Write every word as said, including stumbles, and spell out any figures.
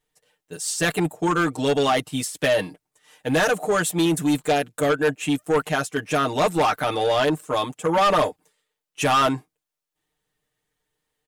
the second quarter global I T spend. And that, of course, means we've got Gartner chief forecaster John Lovelock on the line from Toronto. John.